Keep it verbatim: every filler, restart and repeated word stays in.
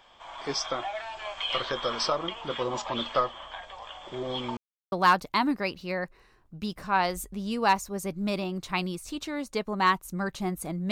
esta tarjeta de Sarren le podemos conectar un... allowed to emigrate here because the U S was admitting Chinese teachers, diplomats, merchants, and